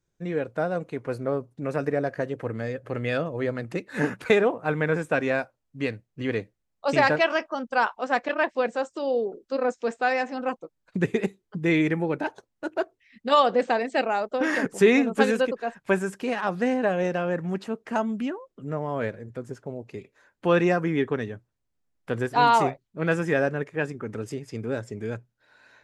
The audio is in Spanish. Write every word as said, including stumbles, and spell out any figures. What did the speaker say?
libertad, aunque pues no, no saldría a la calle por medio, por miedo, obviamente, pero al menos estaría bien, libre. O Sin sea que tan- recontra, o sea que refuerzas tu, tu respuesta de hace un rato. de, de vivir en Bogotá. No, de estar encerrado todo el tiempo, de Sí, no pues salir es de que, tu casa. pues es que, a ver, a ver, a ver, mucho cambio, no va a haber. Entonces, como que podría vivir con ello. Entonces, un, Ah, sí, bueno. una sociedad anárquica sin control, sí, sin duda, sin duda.